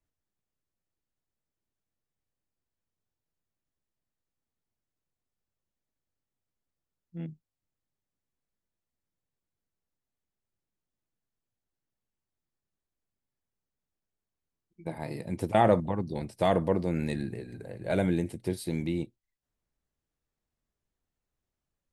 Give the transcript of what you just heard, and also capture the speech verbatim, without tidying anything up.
مم. ده حقيقة. انت تعرف برضو انت تعرف برضو ان ال- ال- القلم اللي انت بترسم بيه